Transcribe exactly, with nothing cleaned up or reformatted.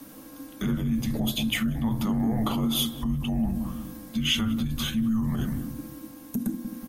Elle a été constituée notamment grâce aux dons des chefs des tribus eux-mêmes.